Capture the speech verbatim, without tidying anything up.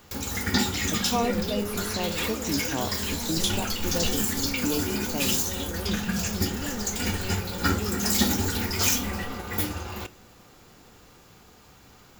A child plays inside a shopping cart with some strapped with others to create a phase.